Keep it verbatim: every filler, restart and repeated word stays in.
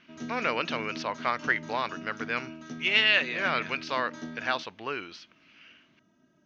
Oh no, one time we went and saw Concrete Blonde. Remember them? Yeah, yeah. Yeah, yeah. I went and saw it at House of Blues.